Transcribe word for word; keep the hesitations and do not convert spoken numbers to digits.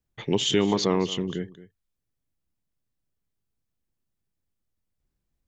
نص يوم مثلا، نص يوم جاي.